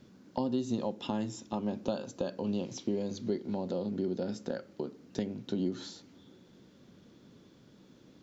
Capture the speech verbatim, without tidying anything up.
All this, he opines, are methods that only experienced brick model builders that would think to use.